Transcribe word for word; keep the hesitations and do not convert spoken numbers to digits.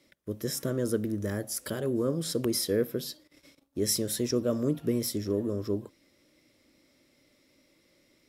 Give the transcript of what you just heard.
Vou testar minhas habilidades. Cara, eu amo Subway Surfers. E assim, eu sei jogar muito bem esse jogo. É um jogo